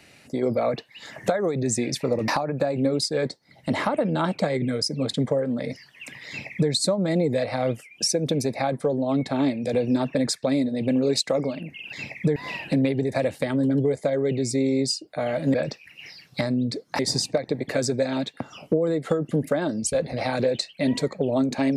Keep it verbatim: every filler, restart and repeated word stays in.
you about thyroid disease for a little bit, how to diagnose it and how to not diagnose it, most importantly. There's so many that have symptoms they've had for a long time that have not been explained and they've been really struggling. They're, and maybe they've had a family member with thyroid disease uh, and that, and they suspect it because of that, or they've heard from friends that have had it and took a long time